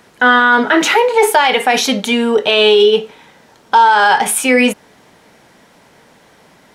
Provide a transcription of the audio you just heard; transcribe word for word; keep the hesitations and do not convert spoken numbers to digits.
Um, I'm trying to decide if I should do a, uh, a series